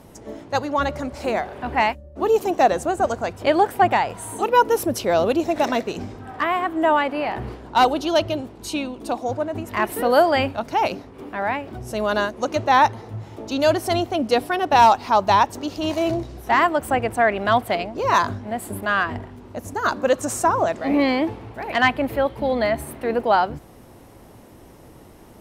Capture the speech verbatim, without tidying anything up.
that we want to compare. Okay. What do you think that is? What does that look like to you? It looks like ice. What about this material? What do you think that might be? I have no idea. Uh, would you like in, to, to hold one of these pieces? Absolutely. Okay. All right. So you want to look at that. Do you notice anything different about how that's behaving? That looks like it's already melting. Yeah. And this is not. It's not, but it's a solid, right? Mm-hmm. Right. And I can feel coolness through the gloves.